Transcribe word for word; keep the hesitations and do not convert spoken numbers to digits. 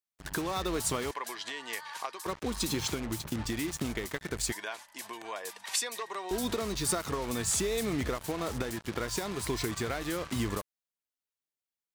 откладывать свое пробуждение, а то пропустите что-нибудь интересненькое, как это всегда и бывает. Всем доброго утра, на часах ровно семь. У микрофона Давид Петросян, вы слушаете радио Европа.